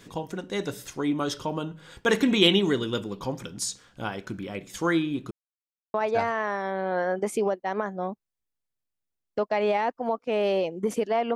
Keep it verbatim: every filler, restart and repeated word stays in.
confident. They're the three most common, but it can be any really level of confidence. Uh, it could be eighty-three. It could... No haya desigualdad más, ¿no? Tocaría como que decirle al